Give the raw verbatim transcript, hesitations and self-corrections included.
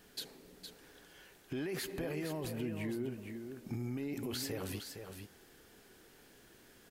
L'expérience de Dieu met au service.